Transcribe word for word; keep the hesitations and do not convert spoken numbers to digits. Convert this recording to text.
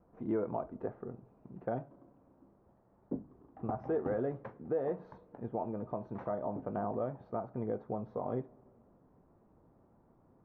For you it might be different, okay? And that's it really. This is what I'm going to concentrate on for now though, so that's going to go to one side.